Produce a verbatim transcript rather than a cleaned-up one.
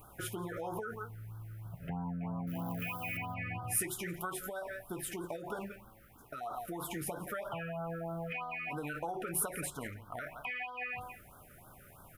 finger over, sixth string first fret, fifth string open, uh, fourth string second fret, and then an open second string, all right?